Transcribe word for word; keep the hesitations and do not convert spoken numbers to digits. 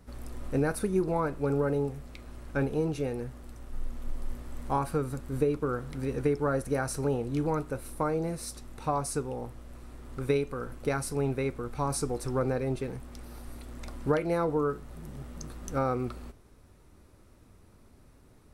And that's what you want when running an engine off of vapor, vaporized gasoline. You want the finest possible vapor, gasoline vapor possible to run that engine. Right now we're um,